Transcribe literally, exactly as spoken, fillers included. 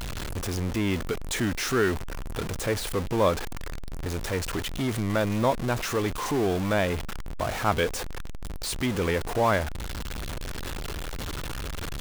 It is indeed but too true that the taste for blood is a taste which even men not naturally cruel may, by habit, speedily acquire.